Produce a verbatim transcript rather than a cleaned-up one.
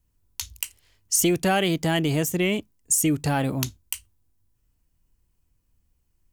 Siwtaare hitaande hesre siwtaare on.